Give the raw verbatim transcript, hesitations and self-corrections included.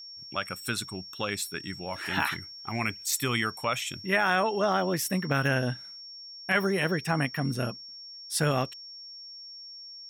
like a physical place that you've walked into. I want to steal your question. Yeah, I, well, I always think about uh, every every time it comes up. So I'll